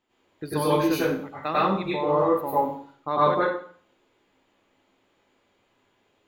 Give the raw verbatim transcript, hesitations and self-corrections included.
The solution, a term he borrowed from Herbert